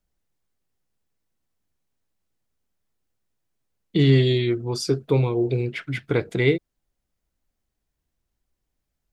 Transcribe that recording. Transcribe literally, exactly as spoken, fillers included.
E você toma algum tipo de pré-treino?